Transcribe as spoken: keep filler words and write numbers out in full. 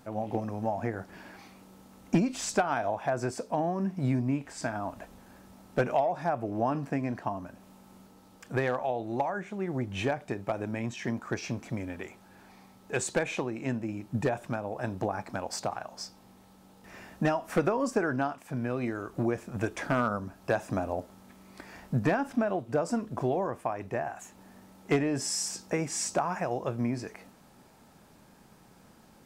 I won't go into them all here. Each style has its own unique sound, but all have one thing in common. They are all largely rejected by the mainstream Christian community, especially in the death metal and black metal styles. Now, for those that are not familiar with the term death metal, death metal doesn't glorify death. It is a style of music.